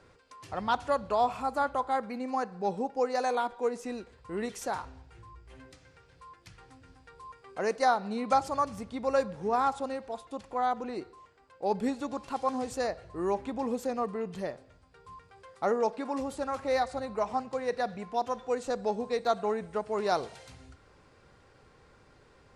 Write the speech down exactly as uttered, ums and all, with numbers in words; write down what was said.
আৰু মাত্ৰ দহ হাজাৰ টকাৰ বিনিময়ত বহু পৰিয়ালে লাভ কৰিছিল ৰিক্সা আৰু এতিয়া নিৰ্বাচনত জিকিবলৈ ভুৱা আঁচনিৰ প্ৰস্তুত কৰা বুলি অভিযোগ উত্থাপন হৈছে ৰকিবুল হুছেইনৰ বিৰুদ্ধে আৰু ৰকিবুল হুছেইনৰ সেই আঁচনি গ্ৰহণ কৰি এতিয়া বিপদত পৰিছে বহুকেইটা দৰিদ্ৰ পৰিয়াল